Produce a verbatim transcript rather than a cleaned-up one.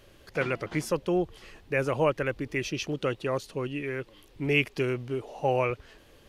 terület a Tisza-tó, de ez a haltelepítés is mutatja azt, hogy még több hal